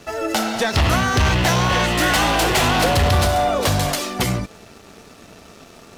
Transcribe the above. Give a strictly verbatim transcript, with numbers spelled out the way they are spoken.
Just like I do.